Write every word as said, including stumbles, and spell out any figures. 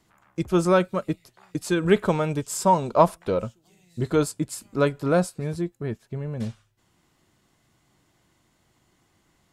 it was like my, it. It's a recommended song after, because it's like the last music. Wait, give me a minute.